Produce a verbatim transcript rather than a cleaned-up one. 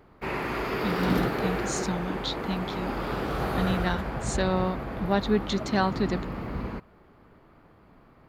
Mhm. Thank you so much. Thank you, Anila. So, what would you tell to the